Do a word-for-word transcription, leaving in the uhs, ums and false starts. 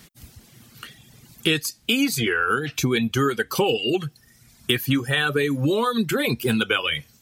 It's easier to endure the cold if you have a warm drink in the belly.